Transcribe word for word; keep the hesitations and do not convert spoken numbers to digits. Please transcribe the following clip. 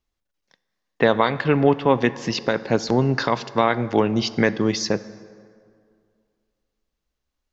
Der Wankelmotor wird sich bei Personenkraftwagen wohl nicht mehr durchsetzen.